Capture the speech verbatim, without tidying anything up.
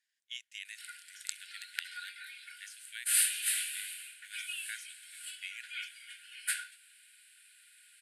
y tienes, sí, no tienes que ayudar. Eso fue en nuestro caso, conseguir